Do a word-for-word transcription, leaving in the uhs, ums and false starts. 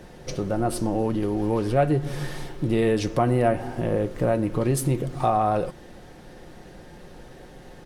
Što danas smo ovdje u ovoj zgradi gdje je županija krajnji korisnik, a